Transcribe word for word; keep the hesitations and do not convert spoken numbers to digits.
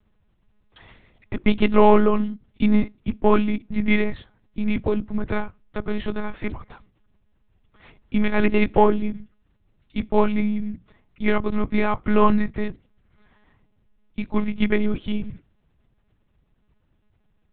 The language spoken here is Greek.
Επίκεντρο όλων είναι η πόλη Νιδηρές. Είναι η πόλη που μετρά τα περισσότερα θύματα. Η μεγαλύτερη πόλη, η πόλη γύρω από την οποία απλώνεται η κουρδική περιοχή,